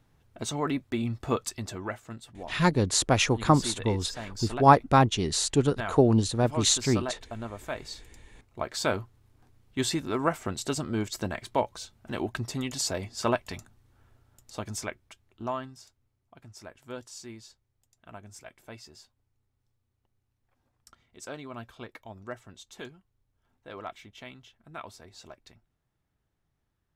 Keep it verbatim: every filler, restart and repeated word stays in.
has already been put into reference one. Haggard special constables with white badges stood at now, the corners of every street. Select another face, like so, you'll see that the reference doesn't move to the next box, and it will continue to say selecting. So I can select lines, I can select vertices, and I can select faces. It's only when I click on reference two that it will actually change, and that will say selecting.